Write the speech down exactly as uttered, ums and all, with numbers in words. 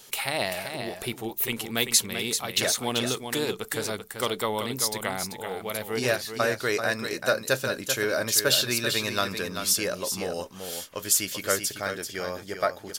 care, care what people what think, people it, makes think it makes me. I just yeah, want to look good, look because good I've got to go on Instagram, Instagram or whatever it yeah, is. Yeah, I agree, I agree. and that's definitely true. And especially living in London, you see it a lot more. Obviously, if you go to kind of your your backwater